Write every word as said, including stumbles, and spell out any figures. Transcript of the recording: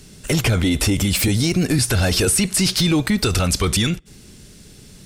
L K W täglich für jeden Österreicher siebzig Kilo Güter transportieren?